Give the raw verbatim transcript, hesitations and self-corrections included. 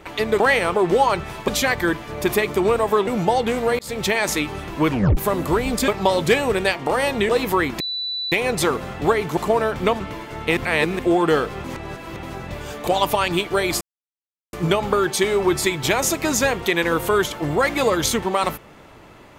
into Graham or one, but checkered to take the win over new Muldoon Racing Chassis with from green to Muldoon in that brand new livery. Danzer, Ray corner number in order. Qualifying heat race number two would see Jessica Zemkin in her first regular Supermodified